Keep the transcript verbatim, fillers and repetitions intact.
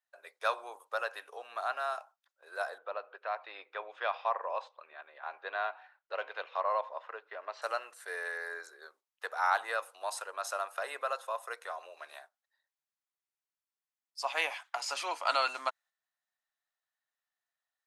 إن الجو في بلدي الأم أنا، لأ البلد بتاعتي الجو فيها حَر أصلًا، يعني عندنا درجة الحرارة في أفريقيا مثلًا في ز بتبقى عالية، في مصر مثلًا، في أي بلد في أفريقيا عمومًا يعني. صحيح. هسا شوف أنا لما